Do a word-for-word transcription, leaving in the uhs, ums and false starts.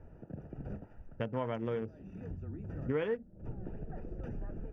That's more bad lawyers. You ready?